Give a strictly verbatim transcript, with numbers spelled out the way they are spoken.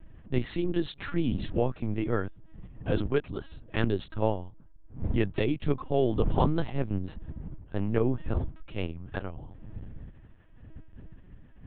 They seemed as trees walking the earth, as witless and as tall, yet they took hold upon the heavens, and no help came at all.